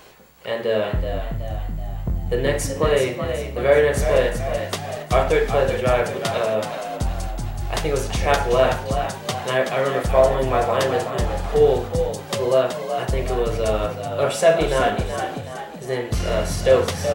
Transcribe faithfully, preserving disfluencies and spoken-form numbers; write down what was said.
And, uh, and, uh, and, uh, and uh, the next play, the very next play, our third play of the drive, uh, I think it was a trap left. And I, I remember following my lineman pull to the left. I think it was, uh, or seventy-nine. His name's uh, Stokes.